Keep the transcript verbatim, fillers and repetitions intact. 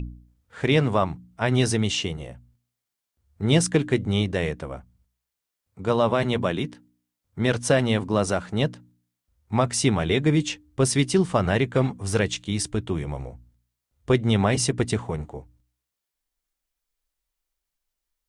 Хрен вам, а не замещение. Несколько дней до этого. Голова не болит? Мерцания в глазах нет? Максим Олегович посветил фонариком в зрачки испытуемому. Поднимайся потихоньку.